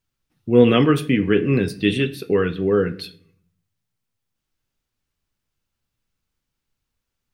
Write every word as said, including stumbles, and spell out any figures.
Will numbers be written as digits or as words?